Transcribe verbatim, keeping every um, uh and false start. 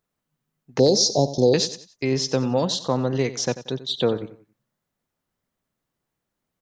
This, at least, is the most commonly accepted story.